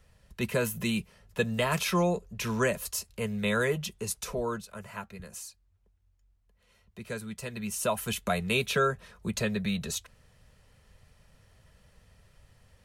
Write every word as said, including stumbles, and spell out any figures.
because the the natural drift in marriage is towards unhappiness. Because we tend to be selfish by nature, we tend to be dist-